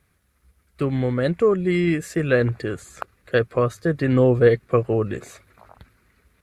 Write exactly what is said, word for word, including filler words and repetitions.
Dum momento li silentis, kaj poste denove ekparolis.